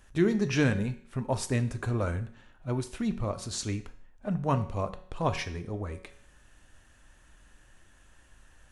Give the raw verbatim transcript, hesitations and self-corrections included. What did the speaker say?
During the journey from Ostend to Cologne, I was three parts asleep and one part partially awake.